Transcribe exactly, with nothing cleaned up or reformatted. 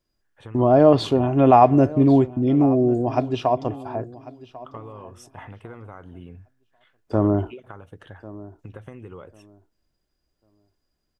عشان ما ايوه، نظبط عشان احنا الدنيا. لعبنا اتنين واتنين ومحدش عطل في حاجة. خلاص احنا كده متعادلين. طب انا تمام. هقول لك على فكرة، انت فين دلوقتي؟